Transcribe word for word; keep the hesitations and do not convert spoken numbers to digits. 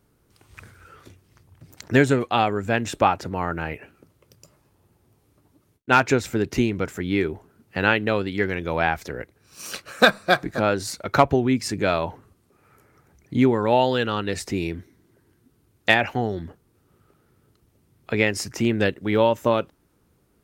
There's a uh, revenge spot tomorrow night. Not just for the team, but for you. And I know that you're going to go after it. Because a couple weeks ago, you were all in on this team at home against a team that we all thought